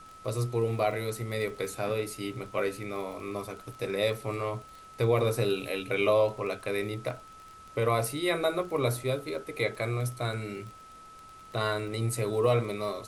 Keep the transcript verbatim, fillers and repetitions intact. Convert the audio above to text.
pasas por un barrio así medio pesado y sí, mejor ahí sí no, no sacas teléfono, te guardas el, el reloj o la cadenita. Pero así andando por la ciudad, fíjate que acá no es tan, tan inseguro, al menos